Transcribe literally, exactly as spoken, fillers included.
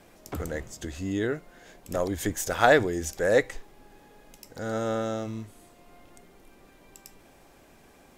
connects to here. Now we fix the highways back. Um,